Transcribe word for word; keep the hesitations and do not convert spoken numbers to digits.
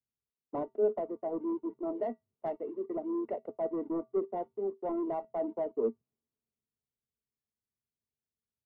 Maka pada tahun dua ribu sembilan belas, pajak ini telah meningkat kepada dua puluh satu perpuluhan lapan peratus.